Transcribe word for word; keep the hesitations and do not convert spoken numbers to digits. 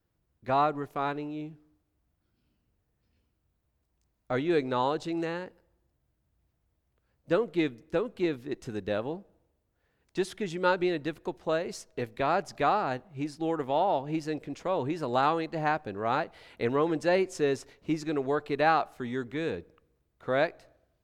God refining you? Are you acknowledging that? Don't give, don't give it to the devil. Just because you might be in a difficult place, if God's God, He's Lord of all, He's in control. He's allowing it to happen, right? And Romans eight says He's going to work it out for your good. Correct?